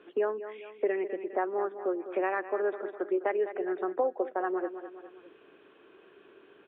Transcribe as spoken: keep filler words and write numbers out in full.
pero necesitamos pois, chegar a acordos cos propietarios que non son poucos, falamos de